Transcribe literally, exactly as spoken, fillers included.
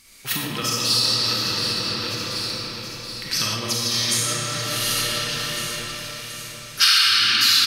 Das ist, gibt's da noch was, was ich sagen?